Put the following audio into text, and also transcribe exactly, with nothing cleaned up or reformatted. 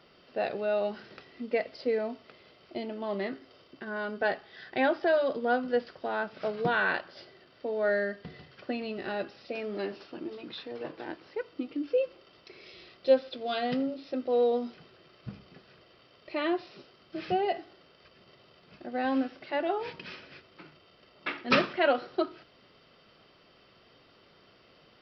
that we'll get to in a moment. Um, but I also love this cloth a lot for cleaning up stainless. Let me make sure that that's, yep, you can see. Just one simple pass with it around this kettle. And this kettle,